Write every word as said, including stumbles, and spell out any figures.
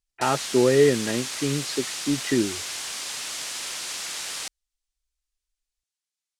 Passed away in nineteen sixty-two.